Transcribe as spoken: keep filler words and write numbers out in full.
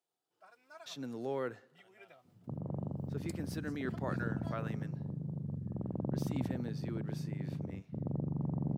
In the Lord. So if you consider me your partner, Philemon, receive him as you would receive me.